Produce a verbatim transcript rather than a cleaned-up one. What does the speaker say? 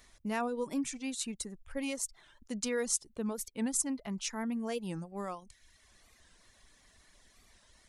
Now I will introduce you to the prettiest, the dearest, the most innocent and charming lady in the world.